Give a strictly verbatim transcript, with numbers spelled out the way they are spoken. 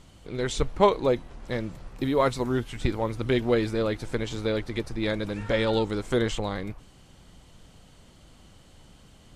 And they're supposed, like, and if you watch the Rooster Teeth ones, the big ways they like to finish is they like to get to the end and then bail over the finish line.